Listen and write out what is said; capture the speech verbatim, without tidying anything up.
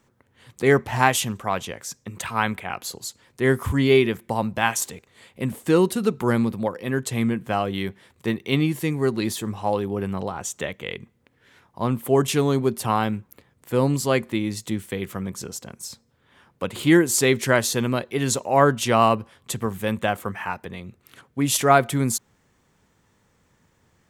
They are passion projects and time capsules. They are creative, bombastic, and filled to the brim with more entertainment value than anything released from Hollywood in the last decade. Unfortunately, with time, films like these do fade from existence. But here at Save Trash Cinema, it is our job to prevent that from happening. We strive to ins-